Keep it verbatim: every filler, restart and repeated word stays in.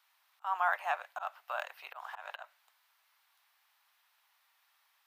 Um, I already have it up, but if you don't have it up.